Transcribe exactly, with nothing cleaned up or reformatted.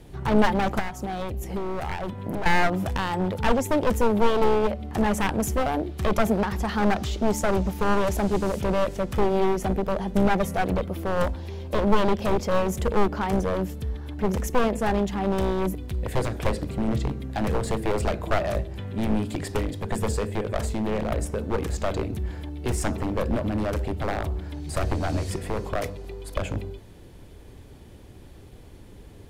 I met my classmates who I love, and I just think it's a really nice atmosphere. It doesn't matter how much you studied before. There are some people that did it for pre-U, some people that have never studied it before. It really caters to all kinds of people's experience learning Chinese. It feels like a close-knit community, and it also feels like quite a unique experience because there's so few of us. You realise that what you're studying is something that not many other people are, so I think that makes it feel quite special.